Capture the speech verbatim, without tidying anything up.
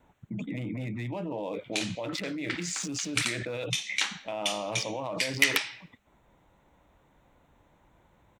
你你你你问我，我完全没有一丝丝觉得，啊、呃，什么好像是